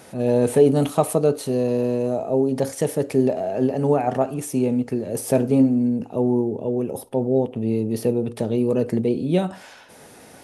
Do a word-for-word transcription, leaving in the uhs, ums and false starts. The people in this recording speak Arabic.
آه، فإذا انخفضت آه، أو إذا اختفت ال- الأنواع الرئيسية مثل السردين أو أو الأخطبوط ب- بسبب التغيرات البيئية،